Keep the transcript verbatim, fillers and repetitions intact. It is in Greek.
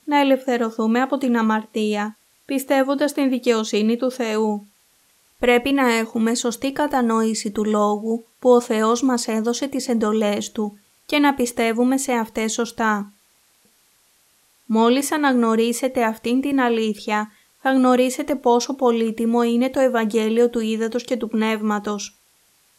να ελευθερωθούμε από την αμαρτία, πιστεύοντας την δικαιοσύνη του Θεού. Πρέπει να έχουμε σωστή κατανόηση του λόγου που ο Θεός μας έδωσε τις εντολές Του και να πιστεύουμε σε αυτές σωστά. Μόλις αναγνωρίσετε αυτήν την αλήθεια, θα γνωρίσετε πόσο πολύτιμο είναι το Ευαγγέλιο του Ύδατος και του Πνεύματος.